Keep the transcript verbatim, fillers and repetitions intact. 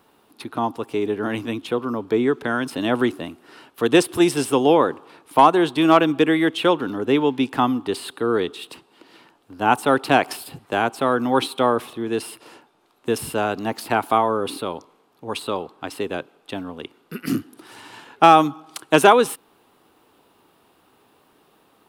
too complicated or anything. Children, obey your parents in everything, for this pleases the Lord. Fathers, do not embitter your children, or they will become discouraged. That's our text. That's our North Star through this, this uh, next half hour or so. Or so. I say that generally. um, as I was